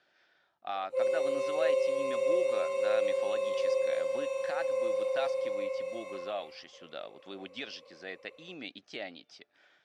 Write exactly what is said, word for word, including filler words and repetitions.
А когда вы называете имя Бога, да, мифологическое, вы как бы вытаскиваете Бога за уши сюда. Вот вы его держите за это имя и тянете.